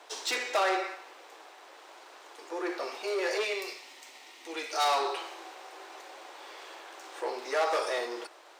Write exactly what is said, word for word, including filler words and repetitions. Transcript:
chip type. Put it on here in, put it out from the other end.